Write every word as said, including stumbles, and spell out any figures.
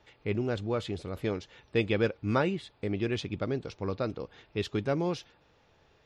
en unhas boas instalacións. Ten que haber máis e mellores equipamentos. Polo tanto, escoitamos